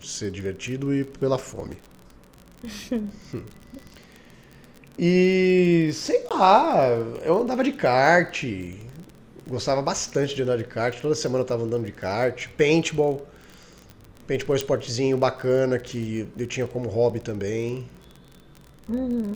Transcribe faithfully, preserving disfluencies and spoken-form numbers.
ser divertido e pela fome. E, sei lá, eu andava de kart, gostava bastante de andar de kart, toda semana eu tava andando de kart, paintball, paintball é um esportezinho bacana que eu tinha como hobby também. Uhum.